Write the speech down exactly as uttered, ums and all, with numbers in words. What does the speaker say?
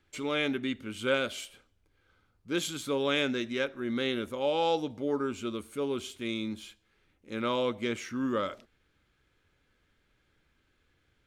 land to be possessed. This is the land that yet remaineth, all the borders of the Philistines, and all Geshurun.